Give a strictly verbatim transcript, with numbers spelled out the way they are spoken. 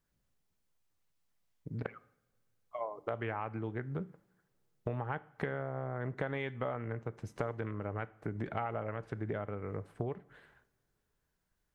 ده اه ده بيعادله جدا. ومعاك آه، إمكانية بقى إن أنت تستخدم رامات دي أعلى رامات في الدي دي ار اربعة.